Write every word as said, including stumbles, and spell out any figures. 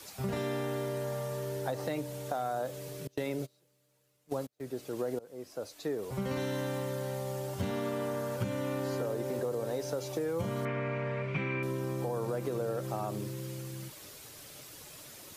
I think uh, James went to just a regular A sus two. So you can go to an A sus two or a regular um,